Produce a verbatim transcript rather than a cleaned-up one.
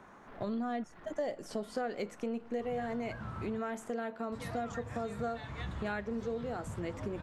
Onun haricinde de sosyal etkinliklere yani üniversiteler, kampüsler çok fazla yardımcı oluyor aslında etkinlik